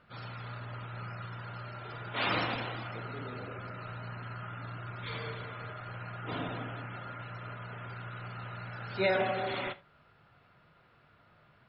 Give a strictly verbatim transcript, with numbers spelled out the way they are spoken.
Siap.